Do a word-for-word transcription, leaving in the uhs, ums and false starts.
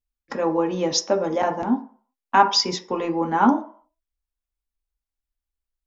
creueria estavellada, absis poligonal.